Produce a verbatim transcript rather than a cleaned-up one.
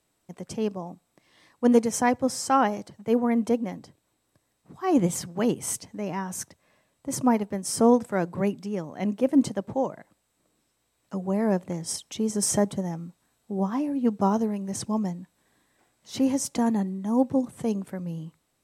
at the table. When the disciples saw it, they were indignant. "Why this waste?" they asked. "This might have been sold for a great deal and given to the poor." Aware of this, Jesus said to them, "Why are you bothering this woman? She has done a noble thing for me.